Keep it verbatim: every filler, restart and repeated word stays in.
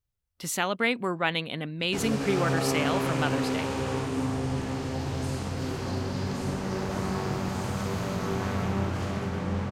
To celebrate, we're running an amazing pre-order sale for Mother's Day.